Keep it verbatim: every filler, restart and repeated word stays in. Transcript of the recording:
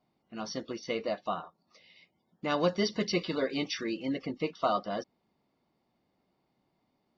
and I'll simply save that file. Now what this particular entry in the config file does